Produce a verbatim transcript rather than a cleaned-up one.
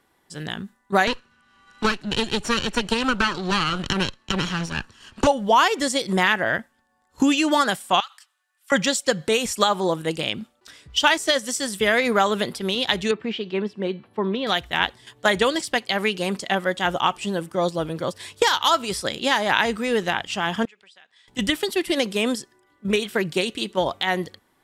in them, right? Like it, it's a it's a game about love, and it and it has that. But why does it matter who you want to fuck for just the base level of the game? Shai says, this is very relevant to me. I do appreciate games made for me like that, but I don't expect every game to ever to have the option of girls loving girls. Yeah, obviously. Yeah, yeah, I agree with that, Shai, one hundred percent. The difference between the games made for gay people and